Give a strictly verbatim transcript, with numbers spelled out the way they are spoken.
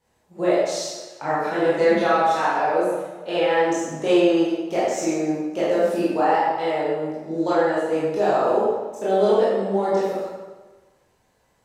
which are kind of their job shadows, and they get to get their feet wet and learn as they go. It's been a little bit more difficult